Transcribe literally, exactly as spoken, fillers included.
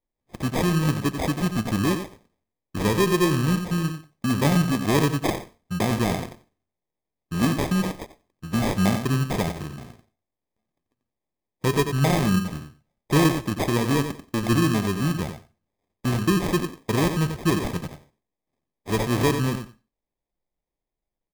В течение двадцати пяти лет заведовал некий Иван Егорович Боярин. Личность весьма примечательная. Этот маленький, толстый человек угрюмого вида, избыток ротных фельдшеров, заслуженный